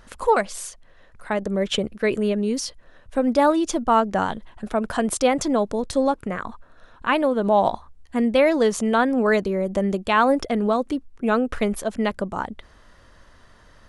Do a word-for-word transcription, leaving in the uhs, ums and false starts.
"Of course," cried the merchant, greatly amused. "From Delhi to Baghdad, and from Constantinople to Lucknow. I know them all, and there lives none worthier than the gallant and wealthy young Prince of Nekabad."